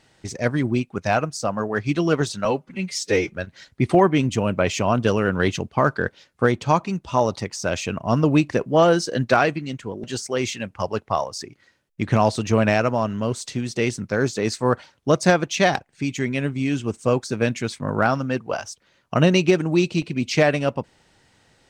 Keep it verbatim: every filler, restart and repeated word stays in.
Every week with Adam Summer, where he delivers an opening statement before being joined by Sean Diller and Rachel Parker for a talking politics session on the week that was and diving into a legislation and public policy. You can also join Adam on most Tuesdays and Thursdays for Let's Have a Chat, featuring interviews with folks of interest from around the Midwest. On any given week, he could be chatting up a